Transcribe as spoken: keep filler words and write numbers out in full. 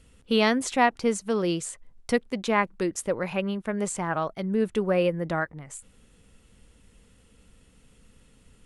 He unstrapped his valise, took the jackboots that were hanging from the saddle, and moved away in the darkness.